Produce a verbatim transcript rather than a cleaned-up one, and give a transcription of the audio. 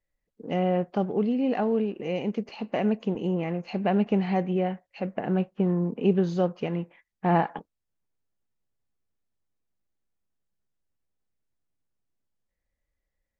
آه طب قولي لي الأول، آه أنت بتحب أماكن إيه؟ يعني بتحب أماكن هادية، بتحب أماكن إيه بالظبط يعني؟ آه